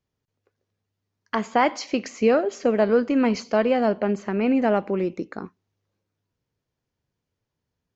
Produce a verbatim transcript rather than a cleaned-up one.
Assaig-ficció sobre l'última història del pensament i de la política.